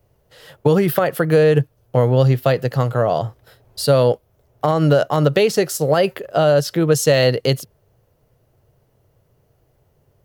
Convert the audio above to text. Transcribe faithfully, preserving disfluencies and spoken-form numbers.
Will he fight for good, or will he fight to conquer all? So on the on the basics, like uh, Scuba said, it's